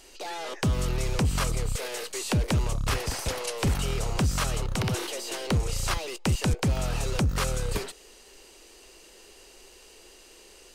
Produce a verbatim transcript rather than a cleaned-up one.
I don't need no fucking friends, bitch, I got my pistol. fifty on my side, I'ma catch her on my side. Bitch, I got hella guns.